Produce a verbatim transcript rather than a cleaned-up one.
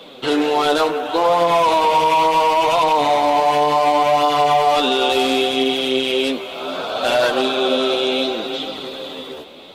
ولا الضالين. آمين.